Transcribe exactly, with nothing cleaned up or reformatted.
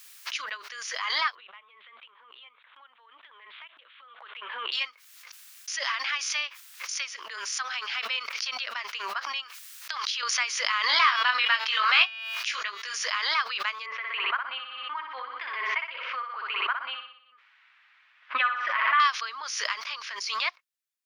Chủ đầu tư dự án là Ủy ban Nhân dân tỉnh Hưng Yên, nguồn vốn từ ngân sách địa phương của tỉnh Hưng Yên. Dự án hai C, xây dựng đường song hành hai bên trên địa bàn tỉnh Bắc Ninh. Tổng chiều dài dự án là ba mươi ba ki lô mét. Chủ đầu tư dự án là Ủy ban Nhân dân tỉnh Bắc Ninh, nguồn vốn từ ngân sách địa phương của tỉnh Bắc Ninh. Nhóm dự án ba với một dự án thành phần duy nhất.